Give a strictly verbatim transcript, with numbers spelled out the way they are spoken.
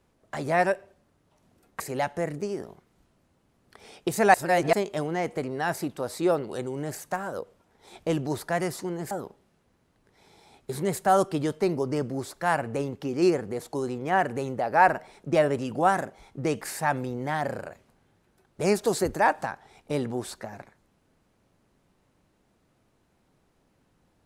Allá se le ha perdido. Esa es la persona ya en una determinada situación, en un estado. El buscar es un estado. Es un estado que yo tengo de buscar, de inquirir, de escudriñar, de indagar, de averiguar, de examinar. De esto se trata el buscar.